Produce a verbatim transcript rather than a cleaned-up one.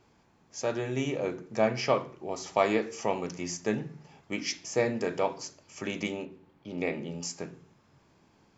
suddenly a gun shot was fired from a distance which sent the dogs fleeing in an instant